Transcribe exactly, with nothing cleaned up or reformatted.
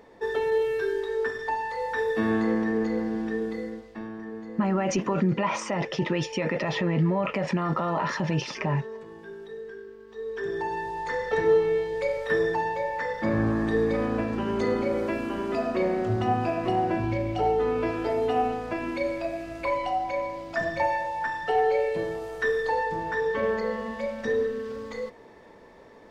Mae wedi bod yn bleser cydweithio gyda rhywun mor gefnogol a chyfeillgar.